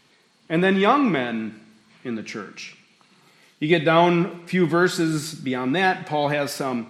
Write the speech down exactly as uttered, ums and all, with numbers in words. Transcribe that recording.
And then young men in the church. You get down a few verses beyond that, Paul has some